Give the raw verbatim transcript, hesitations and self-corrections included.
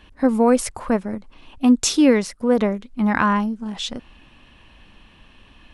Her voice quivered, and tears glittered in her eyelashes.